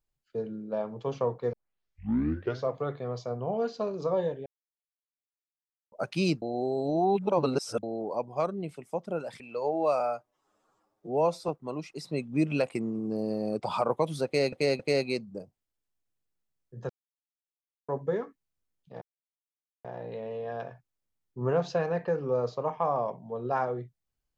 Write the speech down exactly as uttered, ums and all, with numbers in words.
في المطوشة وكده، كأس أفريقيا مثلا، هو لسه صغير يعني. اكيد، وضرب لسه، وابهرني في الفتره الاخيره اللي هو وسط ملوش اسم كبير، لكن آه، تحركاته ذكيه ذكيه ذكيه جدا. أنت أوروبية يعني، يعني المنافسة هناك الصراحة مولعة أوي.